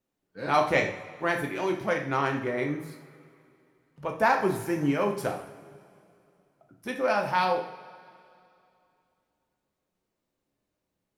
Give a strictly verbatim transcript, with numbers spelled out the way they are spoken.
Yeah. Okay, granted, he only played nine games, but that was Vigneault. Think about how